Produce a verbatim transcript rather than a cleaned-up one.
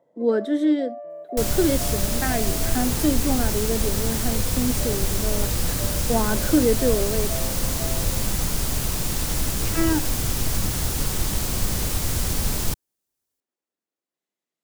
我就是我特别喜欢大宇，他最重要的一个点就是他的天气，我觉得哇特别对我的胃口。他